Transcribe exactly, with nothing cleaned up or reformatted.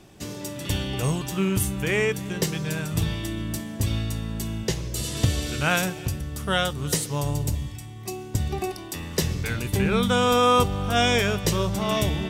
Don't lose faith in me now. Tonight the crowd was small, barely filled up half the hall.